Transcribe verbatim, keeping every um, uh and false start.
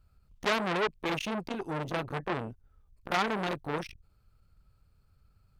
त्यामुळे पेशींतील ऊर्जा घटून प्राणमय कोश